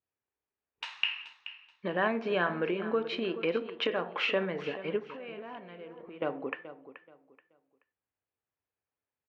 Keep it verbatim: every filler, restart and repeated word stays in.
ni rangi ya muringo ki erikukira kushemeza erikwera nana erikwiragura?